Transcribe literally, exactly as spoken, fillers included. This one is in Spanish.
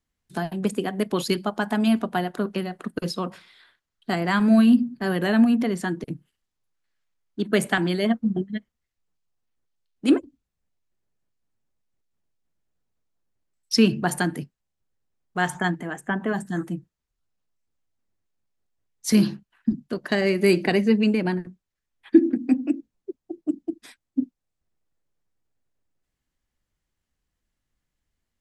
a investigar. De por sí el papá también, el papá era, pro- era profesor. O sea, era muy, la verdad era muy interesante. Y pues también le... Dime. Sí, bastante, bastante, bastante, bastante. Sí, toca de- dedicar ese fin de semana.